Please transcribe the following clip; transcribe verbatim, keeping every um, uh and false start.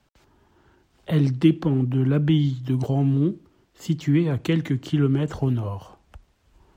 Elle dépend de l'abbaye de Grandmont, située à quelques kilomètres au nord.